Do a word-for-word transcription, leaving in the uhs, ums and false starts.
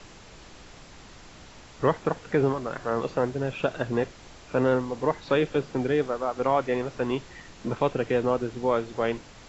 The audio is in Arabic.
رحت رحت كذا مرة، احنا اصلا عندنا الشقة هناك. فانا لما بروح صيف في اسكندرية بقى بقعد يعني مثلا ايه بفترة كده، بنقعد اسبوع اسبوعين.